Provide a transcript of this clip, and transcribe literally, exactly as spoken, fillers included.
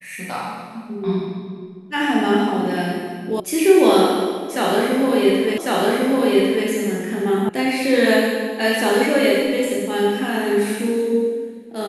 是的，嗯。那还蛮好的。我其实我小的时候也特别小的时候也特别喜欢看漫画，但是，呃，小的时候也特别喜欢看书。呃